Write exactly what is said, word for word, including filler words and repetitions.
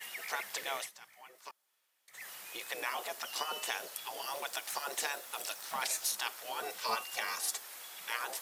Prep to go, step one. You can now get the content along with the content of the Crush Step one podcast and